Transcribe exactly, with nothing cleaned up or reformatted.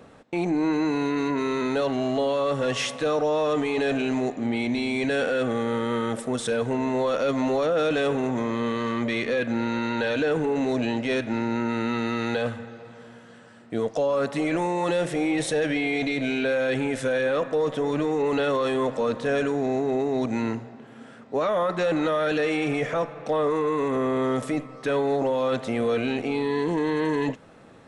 إن الله اشترى من المؤمنين أنفسهم وأموالهم بأن لهم الجنة يقاتلون في سبيل الله فيقتلون ويقتلون وعدا عليه حقا في التوراة والإنجيل